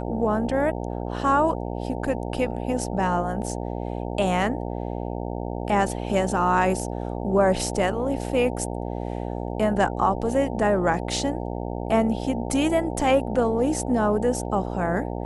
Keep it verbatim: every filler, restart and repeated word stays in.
wondered how he could keep his balance, and as his eyes were steadily fixed in the opposite direction, and he didn't take the least notice of her,